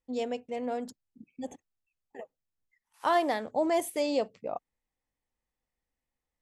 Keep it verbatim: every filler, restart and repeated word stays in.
Yemeklerini önce aynen o mesleği yapıyor.